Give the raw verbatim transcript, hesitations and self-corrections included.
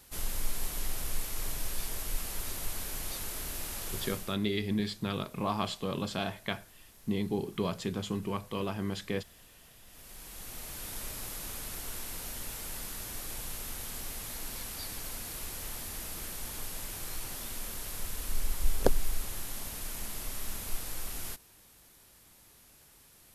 Sijoittaa niihin, niin sitten näillä rahastoilla sä ehkä niin kuin tuot sitä sun tuottoa lähemmäs kes.